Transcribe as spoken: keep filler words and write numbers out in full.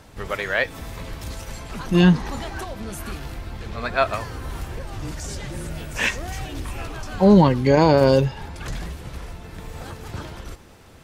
Everybody, right? Yeah. I'm like, uh oh. Oh my god.